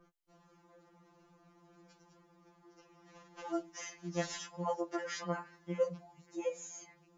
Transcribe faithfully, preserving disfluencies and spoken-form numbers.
Я в школу пришла, любуйтесь.